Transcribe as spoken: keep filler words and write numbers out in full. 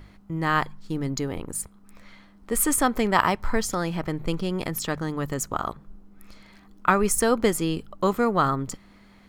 not human doings. This is something that I personally have been thinking and struggling with as well. Are we so busy, overwhelmed,